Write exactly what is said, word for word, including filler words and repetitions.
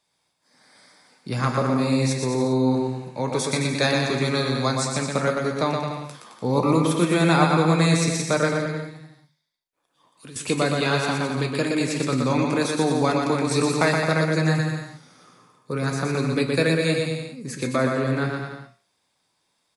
यहाँ पर मैं इसको ऑटो स्कैनिंग टाइम को जो है ना वन सेकेंड पर रख देता हूँ और लूप्स को जो है ना आप लोगों ने सिक्स पर रख और इसके बाद यहाँ से हम लोग बैक करेंगे। इसके बाद लॉन्ग प्रेस को वन पॉइंट ज़ीरो फाइव पर रख देना है और यहाँ से हम लोग बैक करेंगे। इसके बाद जो है ना